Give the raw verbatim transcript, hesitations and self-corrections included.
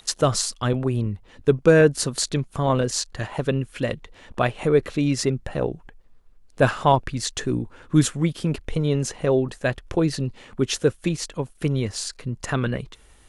Thus, I ween, the birds of Stymphalus to heaven fled, by Heracles impelled. The harpies too, whose reeking pinions held that poison which the feast of Phineus contaminate.